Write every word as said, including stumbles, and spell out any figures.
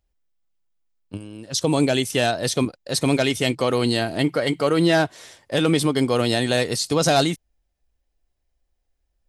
Mm, Es como en Galicia, es como, es como en Galicia, en Coruña. En, Co- en Coruña es lo mismo que en Coruña. Y la- si tú vas a Galicia,